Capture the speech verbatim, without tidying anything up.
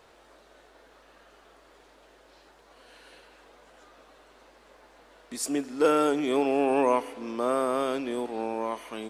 بسم الله الرحمن الرحيم